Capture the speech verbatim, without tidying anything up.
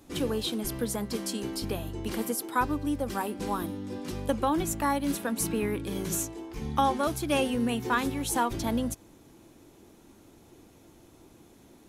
Situation is presented to you today because it's probably the right one. The bonus guidance from Spirit is, although today you may find yourself tending to